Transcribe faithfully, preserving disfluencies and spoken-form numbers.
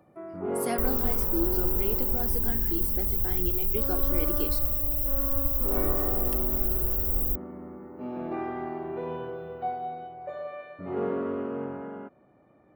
Several high schools operate across the country specifying in agriculture education.